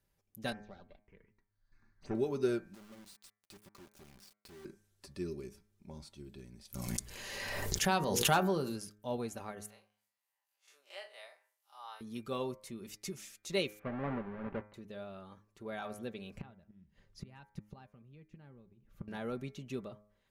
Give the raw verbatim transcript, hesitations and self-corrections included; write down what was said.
done throughout that period. So what were the, the most difficult things to, to deal with whilst you were doing this filming? Travel. Travel is always the hardest thing. Get there. Uh, you go to, if to, today from London, we want to get to the to where I was living in Cauda. So you have to fly from here to Nairobi, from Nairobi to Juba,